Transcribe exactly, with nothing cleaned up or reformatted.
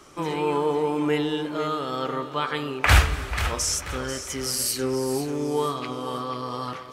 يوم الأربعين وسطة الزوار